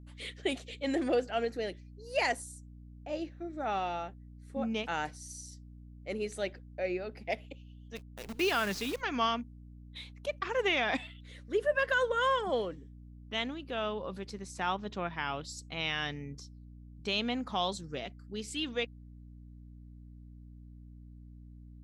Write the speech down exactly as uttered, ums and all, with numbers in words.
like in the most ominous way, like, yes, a hurrah for Nick. us. And he's like, are you okay? Like, be honest, are you my mom? Get out of there. Leave Rebecca alone. Then we go over to the Salvatore house and Damon calls Rick. We see Rick